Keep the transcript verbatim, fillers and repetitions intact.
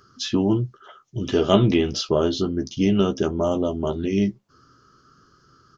Konzeption und Herangehensweise mit jener der Maler Manet.